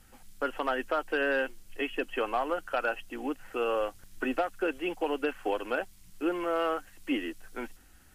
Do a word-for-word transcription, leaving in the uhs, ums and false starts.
personalitate excepțională care a știut să privească dincolo de forme în spirit. În